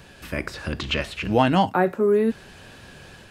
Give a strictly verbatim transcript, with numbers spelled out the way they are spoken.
affects her digestion. Why not? I peruse